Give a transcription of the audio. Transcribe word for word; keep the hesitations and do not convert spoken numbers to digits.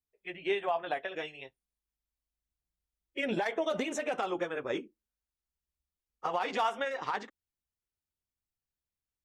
कि ये जो आपने लाइटें लगाई हुई हैं, इन लाइटों का दीन से क्या ताल्लुक है मेरे भाई? हवाई जहाज में हज